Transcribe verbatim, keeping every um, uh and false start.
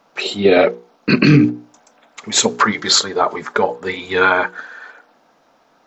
here we saw previously that we've got the uh,